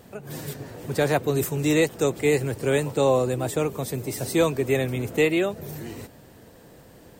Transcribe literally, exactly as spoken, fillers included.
Muchas gracias por difundir esto, que es nuestro evento de mayor concientización que tiene el Ministerio.